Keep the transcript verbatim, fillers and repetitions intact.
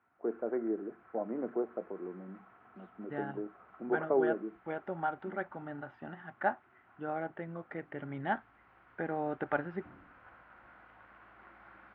cuesta seguirlo, o a mí me cuesta por lo menos. No, no tengo un bueno, voy a, voy a tomar tus recomendaciones acá. Yo ahora tengo que terminar, pero ¿te parece si